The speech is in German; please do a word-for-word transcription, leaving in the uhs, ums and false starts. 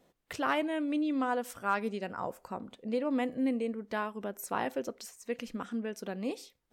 kleine, minimale Frage, die dann aufkommt. In den Momenten, in denen du darüber zweifelst, ob du das jetzt wirklich machen willst oder nicht,